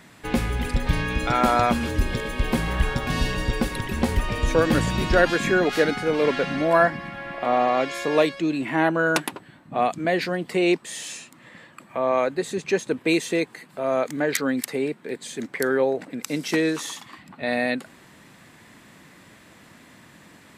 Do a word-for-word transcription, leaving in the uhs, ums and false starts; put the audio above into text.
Um, assortment of screwdrivers here. We'll get into it a little bit more. Uh, just a light duty hammer, uh, measuring tapes. Uh, this is just a basic uh, measuring tape. It's imperial in inches, and